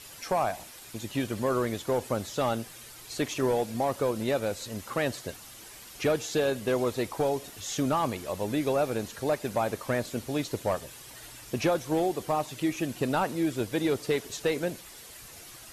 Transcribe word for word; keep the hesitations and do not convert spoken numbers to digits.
trial. He's accused of murdering his girlfriend's son, six-year-old Marco Nieves, in Cranston. Judge said there was a, quote, tsunami of illegal evidence collected by the Cranston Police Department. The judge ruled the prosecution cannot use a videotaped statement